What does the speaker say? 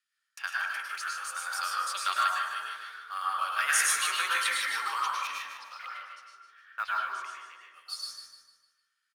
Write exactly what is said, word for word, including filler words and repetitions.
ten versus system, so, so nothing. Um, but I guess if you make it to your contributions, that's what would be the most